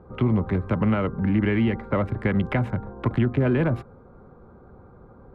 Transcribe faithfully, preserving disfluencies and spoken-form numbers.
turno que estaba en una librería que estaba cerca de mi casa, porque yo quería leer.